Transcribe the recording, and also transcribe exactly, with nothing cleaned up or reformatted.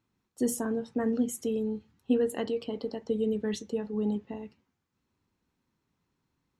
The son of Manly Steen, he was educated at the University of Winnipeg.